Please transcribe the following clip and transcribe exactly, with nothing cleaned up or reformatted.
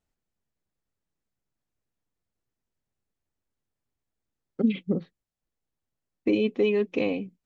Sí, te digo que